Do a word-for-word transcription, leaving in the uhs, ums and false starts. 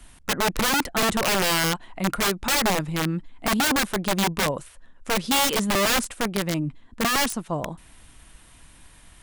But repent unto Allah, and crave pardon of him, and he will forgive you both, for he is the most forgiving, the merciful.